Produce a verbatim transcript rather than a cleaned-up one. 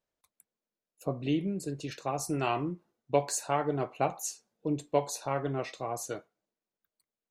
Verblieben sind die Straßennamen "Boxhagener Platz" und "Boxhagener Straße".